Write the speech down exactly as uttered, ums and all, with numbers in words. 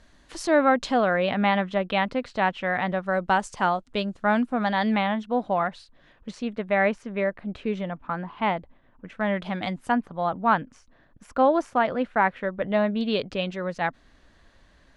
Officer of artillery, a man of gigantic stature and of robust health, being thrown from an unmanageable horse, received a very severe contusion upon the head, which rendered him insensible at once. The skull was slightly fractured, but no immediate danger was apprehended.